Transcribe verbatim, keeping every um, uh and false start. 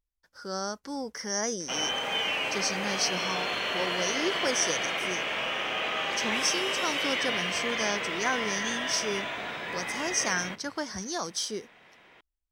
和不可以，这是那时候我唯一会写的字。重新创作这本书的主要原因是，我猜想这会很有趣。